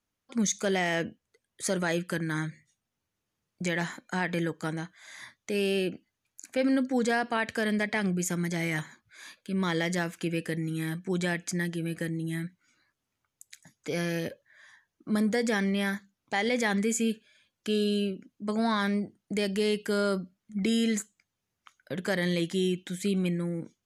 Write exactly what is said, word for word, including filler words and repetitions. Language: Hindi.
मुश्किल है सरवाइव करना जेह्ड़ा साढ़े लोकां दा। ते फिर मैनू पूजा पाठ करन दा ढंग भी समझ आया कि माला जाप किवें करनी ऐ, पूजा अर्चना किवें करनी ऐ। ते मंदर जान्ने आं, पैह्लें जांदी सी कि भगवान दे अग्गें इक डील करन लेई कि तुसी मैनू